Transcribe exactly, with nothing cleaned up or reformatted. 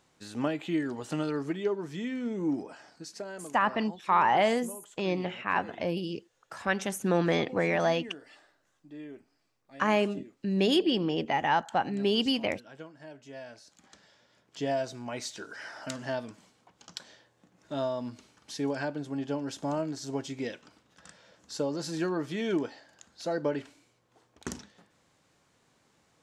This is Mike here with another video review. This time, stop and pause and have a conscious moment where you're like, dude, I, I maybe made that up, but no, maybe there's. I don't have Jazz, Jazz Meister. I don't have him. Um, see what happens when you don't respond? This is what you get. So this is your review. Sorry, buddy.